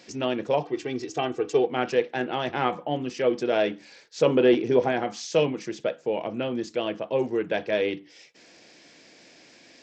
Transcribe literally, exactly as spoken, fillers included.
It's nine o'clock, which means it's time for a Talk Magic, and I have on the show today somebody who I have so much respect for. I've known this guy for over a decade.